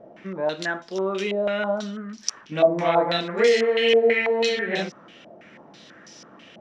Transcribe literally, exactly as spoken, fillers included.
werden probieren. Noch morgen will